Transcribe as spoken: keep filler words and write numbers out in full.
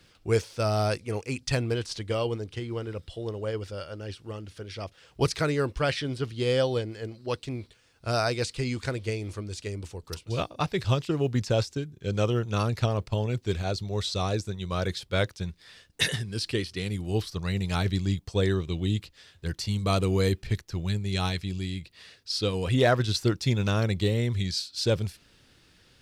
with uh, you know eight, ten minutes to go, and then K U ended up pulling away with a, a nice run to finish off. What's kind of your impressions of Yale, and, and what can uh, I guess K U kind of gain from this game before Christmas? Well, I think Hunter will be tested, another non-con opponent that has more size than you might expect, and in this case, Danny Wolf's the reigning Ivy League Player of the Week. Their team, by the way, picked to win the Ivy League. So he averages thirteen and nine a game. He's seven